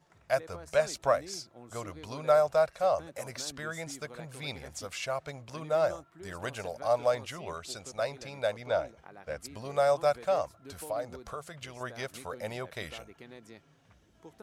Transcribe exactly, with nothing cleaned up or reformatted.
At the best price, go to Blue Nile dot com and experience the convenience of shopping Blue Nile, the original online jeweler since nineteen ninety-nine. That's Blue Nile dot com to find the perfect jewelry gift for any occasion.